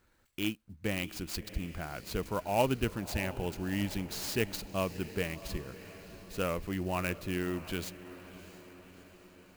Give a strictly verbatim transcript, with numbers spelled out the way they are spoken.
eight banks of sixteen pads. So for all the different samples, we're using six of the banks here. So if we wanted to just